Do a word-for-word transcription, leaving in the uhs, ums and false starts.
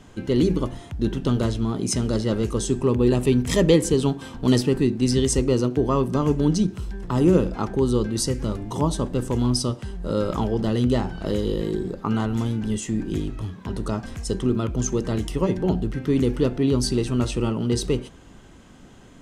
Il était libre de tout engagement. Il s'est engagé avec ce club. Il a fait une très belle saison. On espère que Désiré Segbe-Ezankor va rebondir ailleurs à cause de cette grosse performance euh, en Rodallega euh, en Allemagne, bien sûr. Et bon, en tout cas, c'est tout le mal qu'on souhaite à l'écureuil. Bon, depuis peu, il n'est plus appelé en sélection nationale. On espère